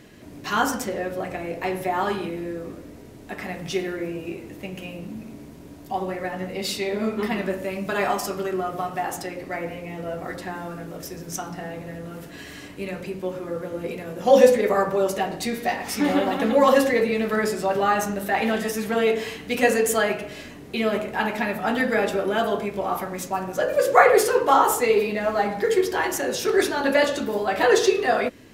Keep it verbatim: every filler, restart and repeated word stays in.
positive, like I, I value a kind of jittery thinking all the way around an issue mm-hmm. kind of a thing, but I also really love bombastic writing. I love Artaud, and I love Susan Sontag, and I love, you know, people who are really, you know, the whole history of art boils down to two facts, you know, like the moral history of the universe is what lies in the fact, you know, just is really, because it's like, you know, like on a kind of undergraduate level, people often respond to this, like, this writer's so bossy, you know, like Gertrude Stein says, sugar's not a vegetable, like, how does she know?